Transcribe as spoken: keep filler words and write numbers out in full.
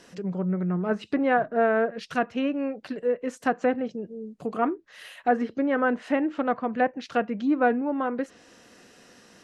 im Grunde genommen. Also ich bin ja, äh, Strategen ist tatsächlich ein Programm. Also ich bin ja mal ein Fan von einer kompletten Strategie, weil nur mal ein bisschen